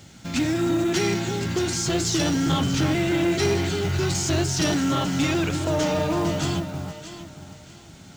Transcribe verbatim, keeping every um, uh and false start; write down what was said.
Beauty, who says you're not pretty? Who says you're not beautiful?